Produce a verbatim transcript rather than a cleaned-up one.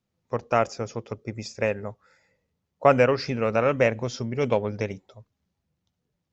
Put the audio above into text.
portarselo sotto il pipistrello, quando era uscito dall'albergo subito dopo il delitto.